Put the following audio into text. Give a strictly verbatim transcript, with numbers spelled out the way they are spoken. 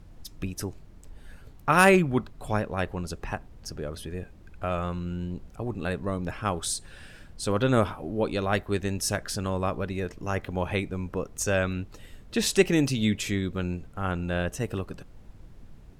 It's beetle. I would quite like one as a pet, to be honest with you. Um, I wouldn't let it roam the house. So I don't know what you like with insects and all that, whether you like them or hate them, but um, just stick it into YouTube and, and uh, take a look at the